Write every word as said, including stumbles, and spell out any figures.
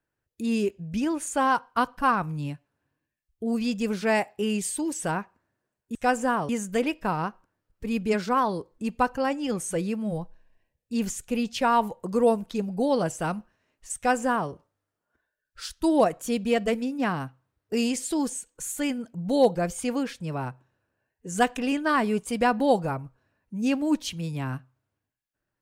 и бился о камни. Увидев же Иисуса, и сказал издалека, прибежал и поклонился ему, и, вскричав громким голосом, сказал: «Что тебе до меня, Иисус, Сын Бога Всевышнего? Заклинаю тебя Богом, не мучь меня».